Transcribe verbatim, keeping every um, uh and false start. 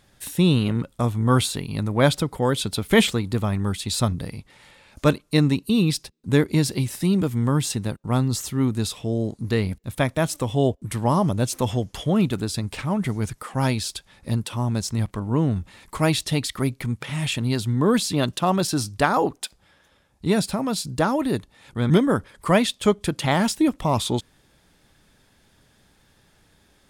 theme of mercy. In the West, of course, it's officially Divine Mercy Sunday. But in the East, there is a theme of mercy that runs through this whole day. In fact, that's the whole drama. That's the whole point of this encounter with Christ and Thomas in the upper room. Christ takes great compassion. He has mercy on Thomas's doubt. Yes, Thomas doubted. Remember, Christ took to task the apostles.